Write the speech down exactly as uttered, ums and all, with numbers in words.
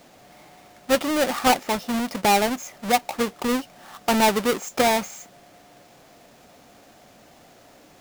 making it hard for him to balance, walk quickly, or navigate stairs.